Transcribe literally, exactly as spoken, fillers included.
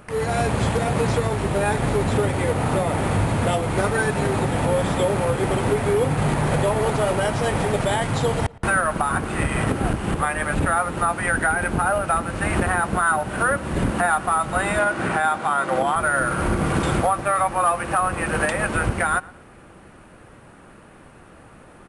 We had to strap this around the back so it's right here. Sorry. Now we've never had to use it before, so don't worry, but if we do, adult ones on that side from the back, so Therabachi. My name is Travis and I'll be your guide and pilot on this eight and a half mile trip, half on land, half on water. One third of what I'll be telling you today is there's got